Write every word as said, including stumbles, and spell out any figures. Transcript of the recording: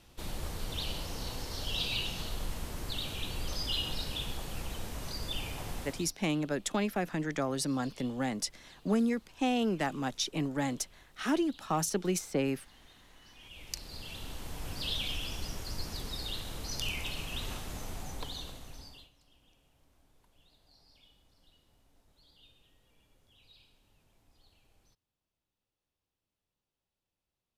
That he's paying about twenty-five hundred dollars a month in rent. When you're paying that much in rent, how do you possibly save?